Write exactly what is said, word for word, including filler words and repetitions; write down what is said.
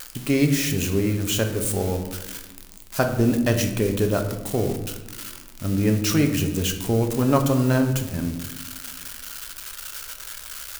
Guiche, as we have said before, had been educated at the court, and the intrigues of this court were not unknown to him.